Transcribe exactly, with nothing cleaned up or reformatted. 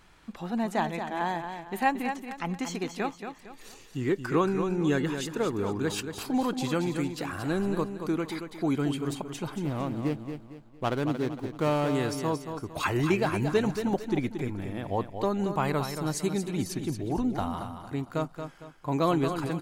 벗어나지 않을까. 사람들이 안 드시겠죠? 이게 그런, 그런 이야기 하시더라고요. 우리가 식품으로 지정이 되어 있지 않은 것들을 자꾸 이런 식으로 섭취를 하면 이게 말하자면 이제 국가에서 그 관리가 안 되는 품목들이기 때문에 어떤 바이러스나 세균들이 있을지 모른다. 그러니까 건강을 위해서 가장